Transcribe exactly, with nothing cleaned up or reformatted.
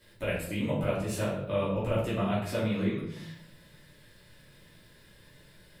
predtým, opravte, sa, opravte ma, ak sa mýlim.